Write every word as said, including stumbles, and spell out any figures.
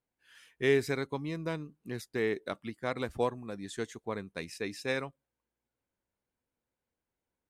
Eh, se recomiendan este, aplicar la fórmula dieciocho cuarenta y seis cero.